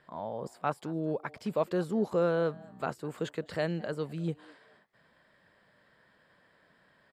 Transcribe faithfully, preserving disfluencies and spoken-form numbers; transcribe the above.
aus? Warst du aktiv auf der Suche? Warst du frisch getrennt? Also wie